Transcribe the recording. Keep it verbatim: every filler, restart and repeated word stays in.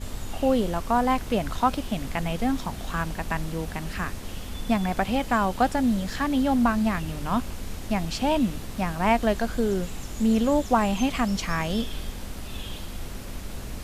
คุยแล้วก็แลกเปลี่ยนข้อคิดเห็นกันในเรื่องของความกตัญญูกันค่ะอย่างในประเทศเราก็จะมีค่านิยมบางอย่างอยู่เนาะอย่างเช่นอย่างแรกเลยก็คือมีลูกไวให้ทันใช้